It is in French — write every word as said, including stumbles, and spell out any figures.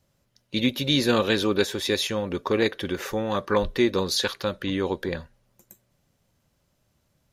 Il utilise un réseau d'associations de collecte de fonds implanté dans certains pays européens.